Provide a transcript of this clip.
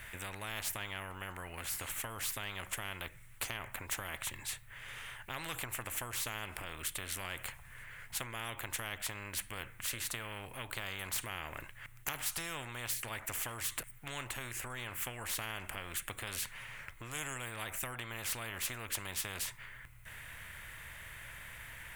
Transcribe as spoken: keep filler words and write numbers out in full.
The last thing I remember was the first thing of trying to count contractions. I'm looking for the first signpost as like some mild contractions, but she's still okay and smiling. I've still missed like the first one, two, three, and four signposts because literally like thirty minutes later she looks at me and says,